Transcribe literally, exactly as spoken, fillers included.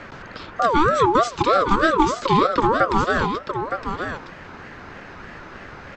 Давай уже быстрее, давай быстрее, давай, давай.